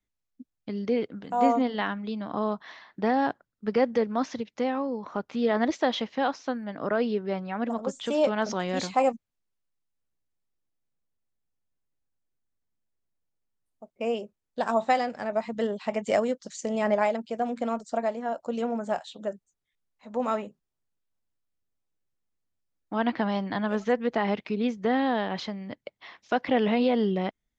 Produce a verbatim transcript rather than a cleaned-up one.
الدي... ديزني اه. اللي عاملينه، اه. ده بجد المصري بتاعه خطير، انا لسه شايفاه اصلا من قريب، يعني عمري ما لا كنت شفته بصي، وانا مفيش صغيرة. حاجة. اوكي. لا هو فعلا انا بحب الحاجات دي قوي، وبتفصلني عن العالم كده، ممكن اقعد اتفرج عليها كل يوم وما ازهقش بجد. بحبهم قوي. وانا كمان، انا بالذات بتاع هيركوليس ده، عشان فاكرة اللي هي